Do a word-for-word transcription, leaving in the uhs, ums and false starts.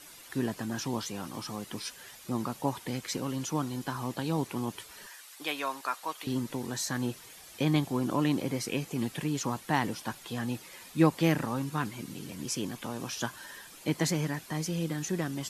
Kyllä tämä suosionosoitus, jonka kohteeksi olin Suonnin taholta joutunut, ja jonka kotiin tullessani, ennen kuin olin edes ehtinyt riisua päällystakkiani, jo kerroin vanhemmilleni siinä toivossa, että se herättäisi heidän sydämestään